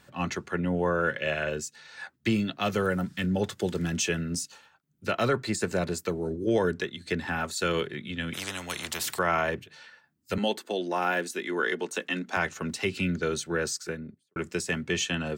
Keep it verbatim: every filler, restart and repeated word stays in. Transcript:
entrepreneur, as being other in, in multiple dimensions. The other piece of that is the reward that you can have. So, you know, even in what you described, the multiple lives that you were able to impact from taking those risks and sort of this ambition of